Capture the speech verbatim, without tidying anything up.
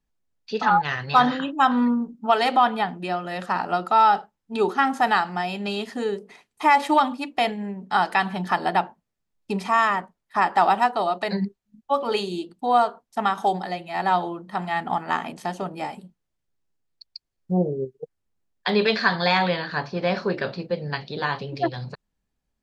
ที่ทำงานตอนนี้เนี่ยแหละค่ะทำวอลเลย์บอลอย่างเดียวเลยค่ะแล้วก็อยู่ข้างสนามไหมนี้คือแค่ช่วงที่เป็นเอ่อการแข่งขันระดับทีมชาติค่ะแต่ว่าถ้าเกิดว่าเป็นอืมพวกลีกพวกสมาคมอะไรเงี้ยเราทำงานออนไลน์ซะส่วนใหญ่โหอันนี้เป็นครั้งแรกเลยนะคะที่ได้คุยกับที่เป็นนักกีฬาจริงๆหลังจาก